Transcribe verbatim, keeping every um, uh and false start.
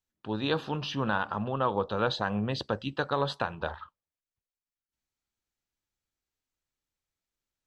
Podia funcionar amb una gota de sang més petita que l'estàndard.